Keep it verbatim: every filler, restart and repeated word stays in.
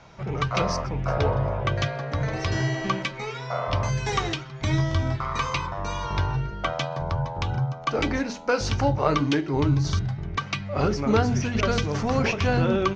Und das kommt vor. Dann geht es besser voran mit uns, als man sich das vorstellt.